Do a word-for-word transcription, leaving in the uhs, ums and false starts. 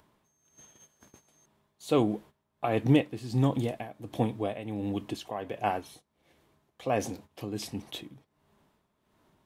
So, I admit this is not yet at the point where anyone would describe it as pleasant to listen to.